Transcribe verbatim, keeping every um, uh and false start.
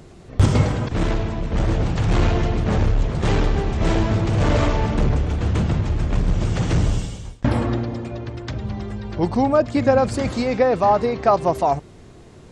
हुकूमत की तरफ से किए गए वादे कब वफा